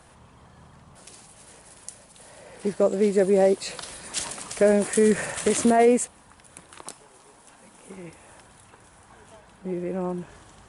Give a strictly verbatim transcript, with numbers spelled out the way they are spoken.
You've got the V W H going through this maze. Thank you. Moving on.